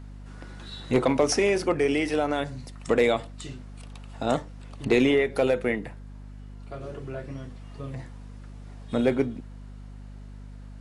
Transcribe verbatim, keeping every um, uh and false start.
ये कंपल्सरी है, इसको डेली चलाना पड़ेगा जी। हाँ डेली एक colour print, colour black and white, मतलब